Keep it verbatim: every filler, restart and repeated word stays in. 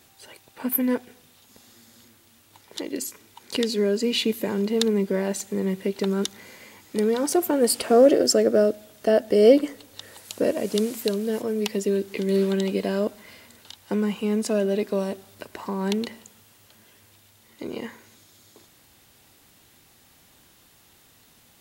It's like puffing up. I just, because Rosie, she found him in the grass, and then I picked him up. And then we also found this toad. It was like about that big, but I didn't film that one because it, was, it really wanted to get out on my hand, so I let it go at the pond. And yeah.